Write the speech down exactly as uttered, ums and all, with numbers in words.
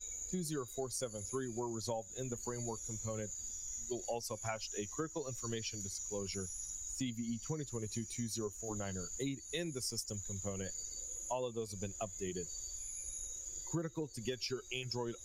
two zero four seven three were resolved in the framework component. Google also patched a critical information disclosure, C V E twenty twenty-two dash two zero four nine eight, in the system component. All of those have been updated. Critical to get your Android